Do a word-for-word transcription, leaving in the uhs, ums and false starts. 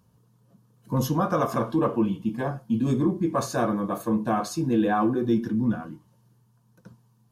Consumata la frattura politica, i due gruppi passarono ad affrontarsi nelle aule dei tribunali.